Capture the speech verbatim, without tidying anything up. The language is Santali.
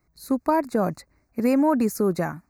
Super George ᱨᱮᱢᱳ ᱰᱤᱥᱳᱡᱟ᱾